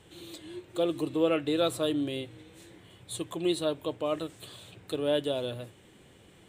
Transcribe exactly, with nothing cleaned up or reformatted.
कल गुरुद्वारा डेरा साहिब में सुखमनी साहिब का पाठ करवाया जा रहा है।